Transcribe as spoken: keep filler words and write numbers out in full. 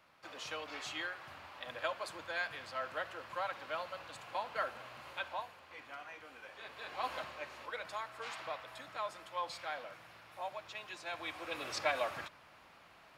to the show this year. And to help us with that is our Director of Product Development, Mister Paul Gardner. Hi, Paul. Hey, John. How you doing today? Good, good. Welcome. Thanks. We're going to talk first about the two thousand twelve Skylark. Paul, what changes have we put into the Skylark?